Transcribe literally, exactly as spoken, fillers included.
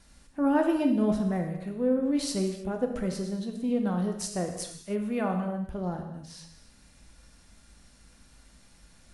Arriving in North America, we were received by the President of the United States with every honour and politeness.